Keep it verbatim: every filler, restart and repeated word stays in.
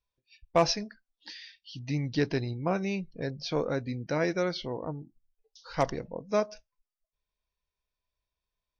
passing. He didn't get any money, and so I didn't either, so I'm happy about that.